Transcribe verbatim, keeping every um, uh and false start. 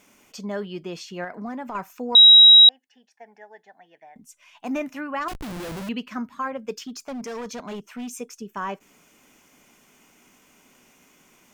to know you this year at one of our four Teach Them Diligently events. And then throughout the year, when you become part of the Teach Them Diligently three sixty-five